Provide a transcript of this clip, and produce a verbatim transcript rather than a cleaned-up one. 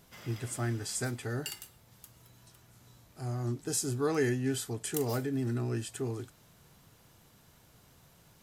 Need to find the center. Um, this is really a useful tool. I didn't even know these tools